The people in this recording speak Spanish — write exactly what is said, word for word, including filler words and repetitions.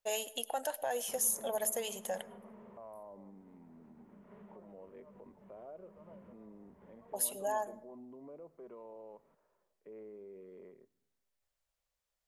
Ok, ¿y cuántos países lograste visitar? Am, como de contar, mm, en este ¿O momento no ciudad? tengo un número, pero eh,